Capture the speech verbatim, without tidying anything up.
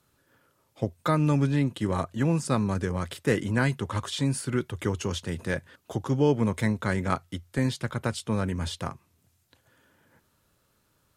北韓の無人機はヨンサンまでは来ていないと確信すると強調していて、国防部の見解が一転した形となりました。